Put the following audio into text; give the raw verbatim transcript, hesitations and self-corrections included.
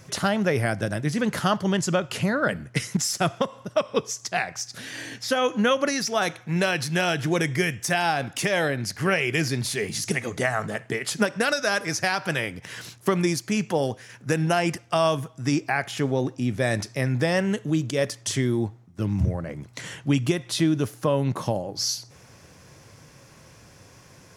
time they had that night. There's even compliments about Karen in some of those texts. So nobody's like, nudge, nudge, what a good time. Karen's great, isn't she? She's going to go down, that bitch. Like, none of that is happening from these people the night of the actual event. And then we get to the morning. We get to the phone calls.